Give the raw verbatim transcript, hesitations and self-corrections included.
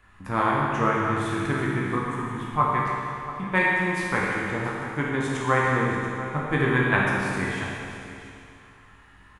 Then, drawing his certificate book from his pocket, he begged the inspector to have the goodness to write in a bit of an attestation.